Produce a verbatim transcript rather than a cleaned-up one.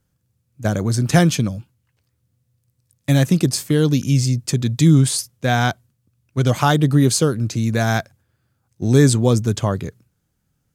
that it was intentional. And I think it's fairly easy to deduce that with a high degree of certainty that Liz was the target.